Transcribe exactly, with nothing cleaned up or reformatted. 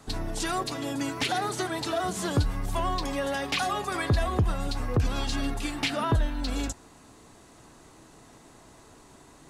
You're pulling me closer and closer, phone ringing like over and over, 'cause you keep calling me.